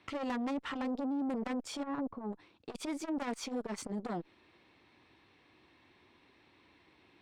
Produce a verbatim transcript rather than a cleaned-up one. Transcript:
थैलांनाय फालांगिनि मोनदांथिया आंखौ एसे जिंगा सिहोगासिनो दं।